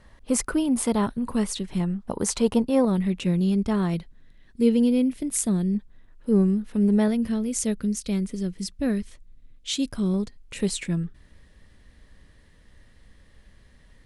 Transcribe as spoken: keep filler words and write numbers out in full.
His queen set out in quest of him, but was taken ill on her journey and died, leaving an infant son, whom, from the melancholy circumstances of his birth, she called Tristram.